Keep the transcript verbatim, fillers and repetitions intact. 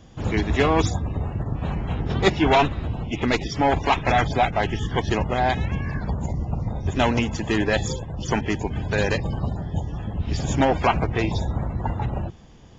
through the jaws. If you want, you can make a small flapper out of that by just cutting up there. There's no need to do this, some people prefer it. Just a small flapper piece.